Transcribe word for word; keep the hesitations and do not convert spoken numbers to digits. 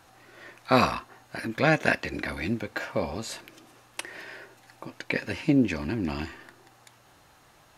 Ah, I'm glad that didn't go in, because I've got to get the hinge on, haven't I?